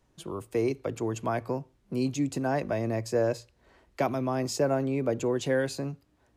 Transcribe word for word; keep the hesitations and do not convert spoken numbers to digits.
were Faith by George Michael, Need You Tonight by N X S, Got My Mind Set on You by George Harrison,